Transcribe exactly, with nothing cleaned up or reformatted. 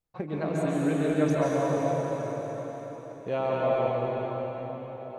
Genau, Sieben Ribbon gab's auch noch. Ja, wow.